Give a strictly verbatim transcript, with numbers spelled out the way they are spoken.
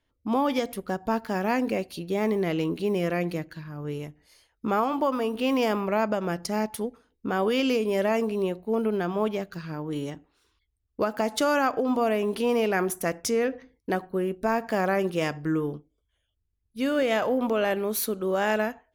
moja tukapaka rangi ya kijani na lingine rangi ya kahawia. Maumbo mengine ya mraba matatu, mawili yenye rangi nyekundu na moja kahawia. Wakachora umbo lingine la mstatili na kuipaka rangi ya bluu. Juu ya umbo la nusu duara